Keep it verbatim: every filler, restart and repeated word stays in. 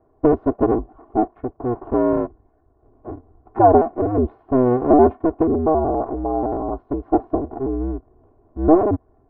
Esse tipo cara, eu não sei, eu acho que eu tenho uma, uma sensação ruim, não